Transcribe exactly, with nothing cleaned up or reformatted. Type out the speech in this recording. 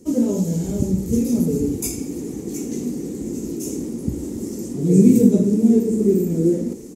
வீட்டில் பத்திரமா இருக்க சொல்லியிருக்காங்க.